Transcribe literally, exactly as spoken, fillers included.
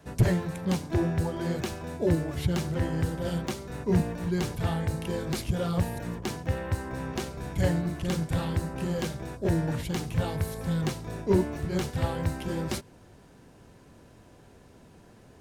Tänk något dåligt och känn vreden. Upplev tankens kraft. Tänk en tanke och känn kraften. Upplev tankens